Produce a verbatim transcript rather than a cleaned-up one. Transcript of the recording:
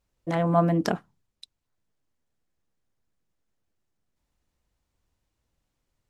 en algún momento.